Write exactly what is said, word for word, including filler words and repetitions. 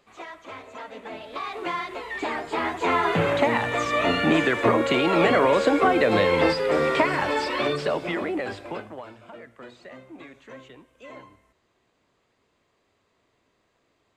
Cats need their protein, minerals, and vitamins. Cats. So Purina's put one hundred percent nutrition in.